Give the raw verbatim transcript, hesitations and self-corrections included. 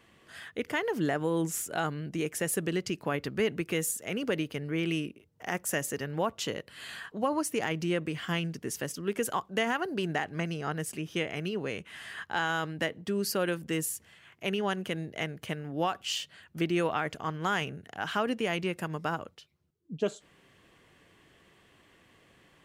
It kind of levels um, the accessibility quite a bit because anybody can really access it and watch it. What was the idea behind this festival? Because there haven't been that many, honestly, here anyway, um, that do sort of this, anyone can and can watch video art online. How did the idea come about? Just